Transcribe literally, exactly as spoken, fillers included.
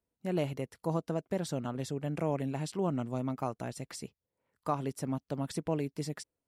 ja lehdet kohottavat persoonallisuuden roolin lähes luonnonvoiman kaltaiseksi, kahlitsemattomaksi poliittiseksi